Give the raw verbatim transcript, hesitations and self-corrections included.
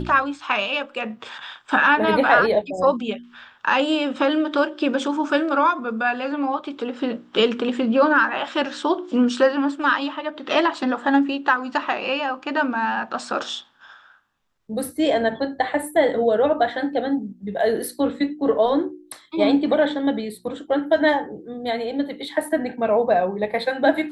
تعويذ حقيقية بجد. ما هي فأنا دي بقى حقيقة عندي فعلا. فوبيا. أي فيلم تركي بشوفه فيلم رعب بقى لازم أوطي التلف... التلفزيون على آخر صوت، مش لازم أسمع أي حاجة بتتقال عشان لو فعلا في تعويذة حقيقية أو كده ما تأثرش. بصي انا كنت حاسه هو رعب عشان كمان بيبقى يذكر فيه القران. يعني انت بره عشان ما بيذكروش القران، فانا يعني ايه ما تبقيش حاسه انك مرعوبه قوي، لكن عشان بقى في